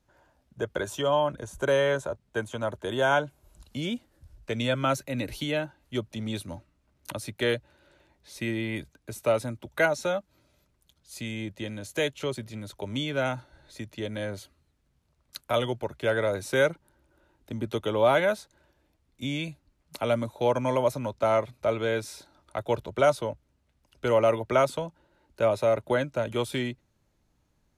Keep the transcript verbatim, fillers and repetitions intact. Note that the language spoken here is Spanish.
depresión, estrés, tensión arterial y tenía más energía y optimismo. Así que si estás en tu casa, si tienes techo, si tienes comida, si tienes algo por qué agradecer, te invito a que lo hagas y a lo mejor no lo vas a notar tal vez a corto plazo, pero a largo plazo te vas a dar cuenta. Yo sí